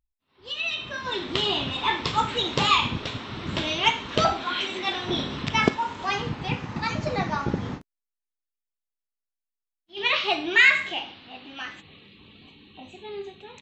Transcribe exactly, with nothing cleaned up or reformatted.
Head mask है, head mask ऐसे पहन सकते हैं।